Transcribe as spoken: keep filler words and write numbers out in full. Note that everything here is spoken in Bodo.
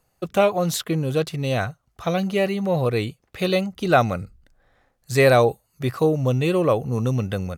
जोबथा अन-स्क्रीन नुजाथिनाया फालांगियारि महरै फेलें किलामोन, जेराव बिखौ मोन्नै र'लाव नुनो मोनदोंमोन।